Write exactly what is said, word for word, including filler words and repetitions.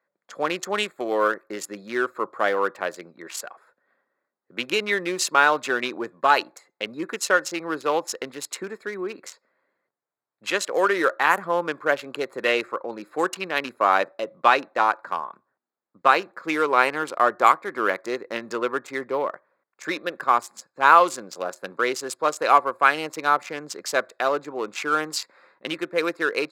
twenty twenty-four is the year for prioritizing yourself. Begin your new smile journey with Byte, and you could start seeing results in just two to three weeks. Just order your at-home impression kit today for only fourteen ninety-five at byte dot com. Byte clear liners are doctor-directed and delivered to your door. Treatment costs thousands less than braces, plus they offer financing options, accept eligible insurance, and you can pay with your H